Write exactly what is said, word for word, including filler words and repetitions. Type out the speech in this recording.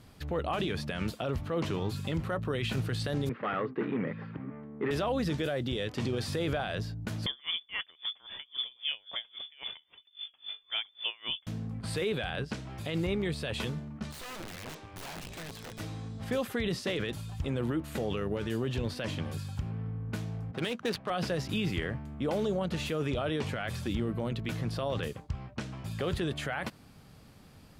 export audio stems out of Pro Tools in preparation for sending files to Emix. It is always a good idea to do a save as, save as, and name your session. Feel free to save it in the root folder where the original session is. To make this process easier, you only want to show the audio tracks that you are going to be consolidating. Go to the track